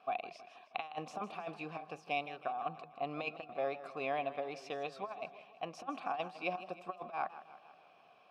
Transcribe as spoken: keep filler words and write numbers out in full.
ways. And sometimes you have to stand your ground and make it very clear in a very serious way. And sometimes you have to throw back